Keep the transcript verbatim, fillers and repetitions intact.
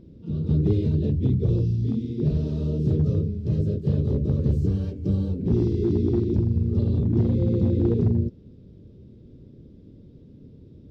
Mamma mia, let me go. Beelzebub has a devil put aside for me, for me.